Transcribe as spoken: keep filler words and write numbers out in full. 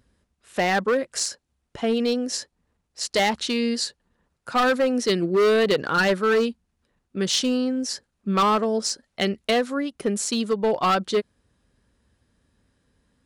fabrics, paintings, statues, carvings in wood and ivory, machines, models, and every conceivable object